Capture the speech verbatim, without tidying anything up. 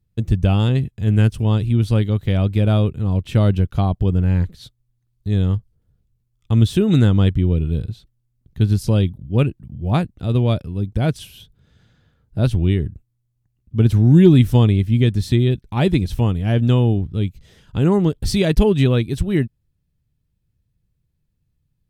and to die, and that's why he was like, okay, I'll get out and I'll charge a cop with an axe. You know, I'm assuming that might be what it is, because it's like, what, what? Otherwise, like that's that's weird, but it's really funny if you get to see it. I think it's funny. I have no like. I normally see. I told you, like, it's weird.